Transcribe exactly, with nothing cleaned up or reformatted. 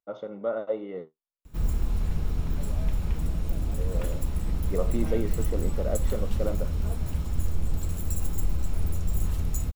عشان بقى ي- يبقى فيه زي سوشيال انتراكشن والكلام ده.